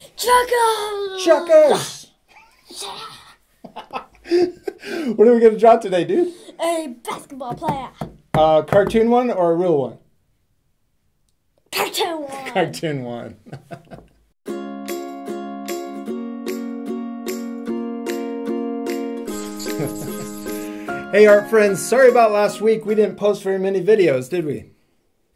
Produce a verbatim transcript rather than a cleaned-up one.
Chuckles! Chuckles! What are we going to draw today, dude? A basketball player. A cartoon one or a real one? Cartoon one. Cartoon one. Hey art friends, sorry about last week. We didn't post very many videos, did we?